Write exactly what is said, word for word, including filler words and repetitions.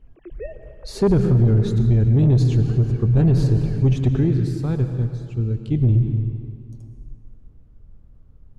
Cidofovir is to be administered with probenecid, which decreases side effects through the kidney.